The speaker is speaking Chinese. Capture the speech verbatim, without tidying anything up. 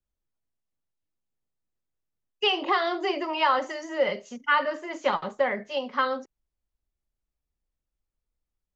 健康最重要，是不是？其他都是小事儿，健康